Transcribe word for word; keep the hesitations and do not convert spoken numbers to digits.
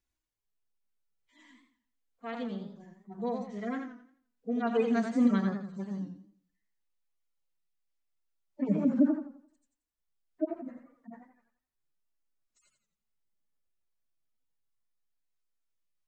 quarenta, tá bom? Será? Uma vez na semana.